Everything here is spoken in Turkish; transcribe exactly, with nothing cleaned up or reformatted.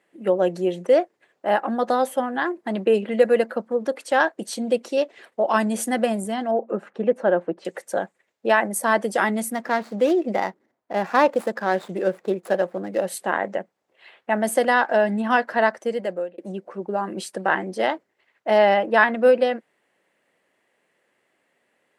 yola girdi. Eee, ama daha sonra, hani, Behlül'e böyle kapıldıkça içindeki o annesine benzeyen o öfkeli tarafı çıktı. Yani sadece annesine karşı değil de, eee, herkese karşı bir öfkeli tarafını gösterdi. Ya, mesela, eee, Nihal karakteri de böyle iyi kurgulanmıştı bence. Eee, yani, böyle